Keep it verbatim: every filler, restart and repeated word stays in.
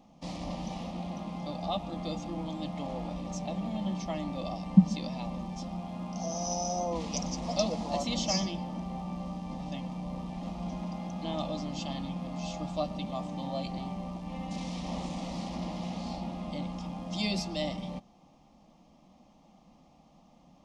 Go up or go through one of the doorways. I think I'm gonna try and go up, see what happens. Oh, yes. Oh, I see a shiny. I think. No, it wasn't shiny. It was just reflecting off the lightning. And it confused me.